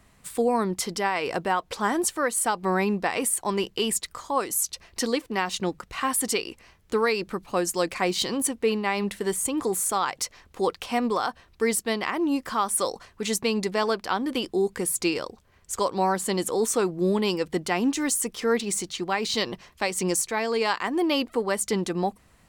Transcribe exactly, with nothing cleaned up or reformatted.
Forum today about plans for a submarine base on the east coast to lift national capacity. Three proposed locations have been named for the single site, Port Kembla, Brisbane and Newcastle, which is being developed under the AUKUS deal. Scott Morrison is also warning of the dangerous security situation facing Australia and the need for Western democracy.